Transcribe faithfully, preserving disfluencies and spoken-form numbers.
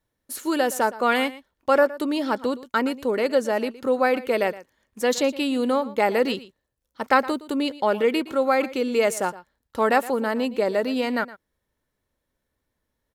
useful आसा कळ्ळें परत तुमी हातूंत आनी थोडे गजाली प्रोवायड केल्यात जशें की यू नो गॅलरी तातूंत तुमी ऑलरेडी प्रोवायड केल्ली आसा थोड्या फोनांनी गॅलरी येना